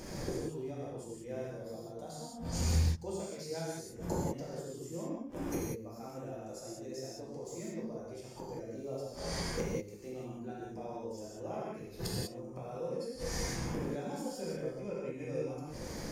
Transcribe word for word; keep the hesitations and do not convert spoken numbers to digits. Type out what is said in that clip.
estudiar la posibilidad de rebajar la tasa, cosa que se hace con esta resolución, eh, bajando la tasa de interés al dos por ciento para aquellas cooperativas eh, que tengan un plan de pago saludable, que son los pagadores, pero que además se hace retroactivo el primero de marzo.